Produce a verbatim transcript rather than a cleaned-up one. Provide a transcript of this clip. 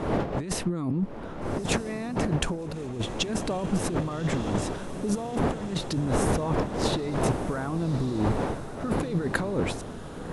This room, which her aunt had told her was just opposite Marjorie's, was all furnished in the soft shades of brown and blue, her favourite colours.